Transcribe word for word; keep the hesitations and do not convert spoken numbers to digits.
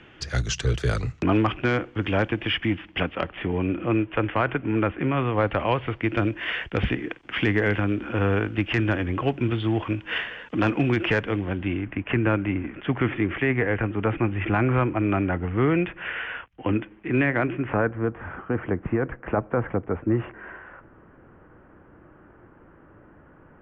hergestellt werden. Man macht eine begleitete Spielplatzaktion und dann weitet man das immer so weiter aus. Das geht dann, dass die Pflegeeltern äh, die Kinder in den Gruppen besuchen und dann umgekehrt irgendwann die, die Kinder, die zukünftigen Pflegeeltern, sodass man sich langsam aneinander gewöhnt. Und in der ganzen Zeit wird reflektiert, klappt das, klappt das nicht.